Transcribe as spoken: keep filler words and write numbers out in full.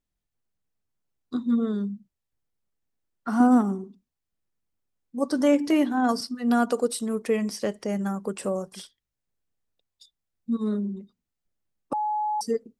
हम्म। हाँ, वो तो देखते ही, हाँ उसमें ना तो कुछ न्यूट्रिएंट्स रहते हैं ना कुछ और। हम्म।